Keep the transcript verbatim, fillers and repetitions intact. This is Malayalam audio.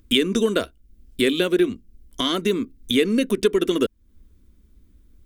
എന്തുകൊണ്ടാ എല്ലാവരും ആദ്യം എന്നെ കുറ്റപ്പെടുത്തുന്നത്?